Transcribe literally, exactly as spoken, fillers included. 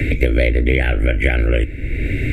activated the Alpha Channel.